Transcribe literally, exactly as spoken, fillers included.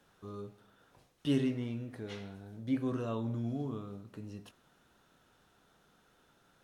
Pirenenka, Bigorra ao no, kan'izay.